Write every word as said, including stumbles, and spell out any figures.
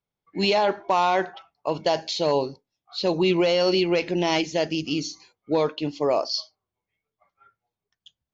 We are part of that soul, so we rarely recognize that it is working for us.